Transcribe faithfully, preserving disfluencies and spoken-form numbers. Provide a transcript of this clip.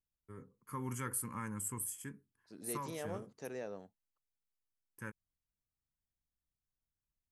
Ee, Kavuracaksın aynen sos için. Zeytinyağı mı Salça, tereyağı da mı?